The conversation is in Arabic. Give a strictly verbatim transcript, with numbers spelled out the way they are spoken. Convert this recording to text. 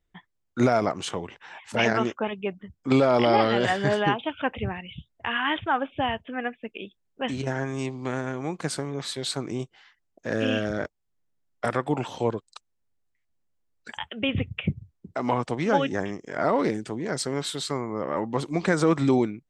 لا لا مش هقول. بحب فيعني افكارك جدا. لا لا لا لا لا. لا لا, لا. عشان خاطري معلش، هسمع بس هتسمي نفسك ايه بس. يعني ما- ممكن اسمي نفسي مثلا ايه؟ ايه؟ آه الرجل الخارق. بيزك. ما هو طبيعي، مود. يعني او يعني طبيعي اسمي نفسي مثلا، أو بس ممكن ازود لون.